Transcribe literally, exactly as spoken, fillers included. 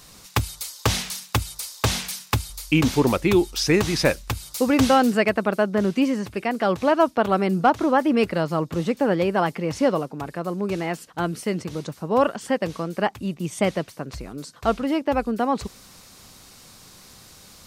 Informatiu C disset. Obrim, doncs, aquest apartat de notícies explicant que el Ple del Parlament va aprovar dimecres el projecte de llei de la creació de la comarca del Moianès amb cent cinc vots a favor, set en contra i disset abstencions. El projecte va comptar amb el